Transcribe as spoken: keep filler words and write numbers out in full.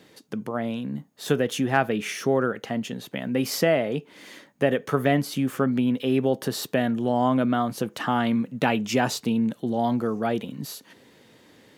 the brain so that you have a shorter attention span. They say that it prevents you from being able to spend long amounts of time digesting longer writings.